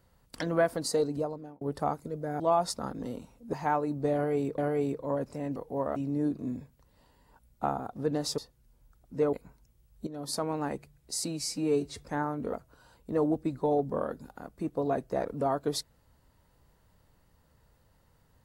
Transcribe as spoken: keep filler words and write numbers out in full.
In reference, say, the Yellow Mountain we're talking about, lost on me. The Halle Berry, Berry or Athander or Newton, uh, Vanessa, there, you know, someone like C C H Pounder, you know, Whoopi Goldberg, uh, people like that, darker.